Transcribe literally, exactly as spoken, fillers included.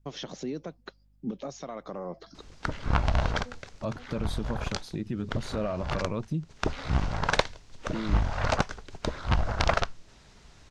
في شخصيتك بتأثر على قراراتك؟ اكتر صفة في شخصيتي بتأثر على قراراتي؟ مم.